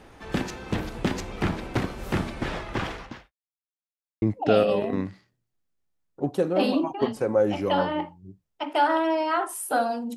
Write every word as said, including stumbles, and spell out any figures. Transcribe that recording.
É, Então, o que é normal tem quando você é mais jovem, aquela, né? aquela reação